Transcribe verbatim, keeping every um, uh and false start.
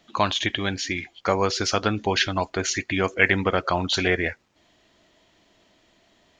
constituency covers the southern portion of the City of Edinburgh council area.